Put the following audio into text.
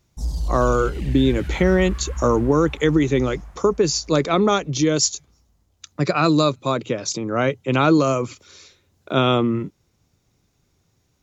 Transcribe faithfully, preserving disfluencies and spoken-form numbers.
our being a parent, our work, everything, like purpose. Like I'm not just like, I love podcasting, right? And I love, um,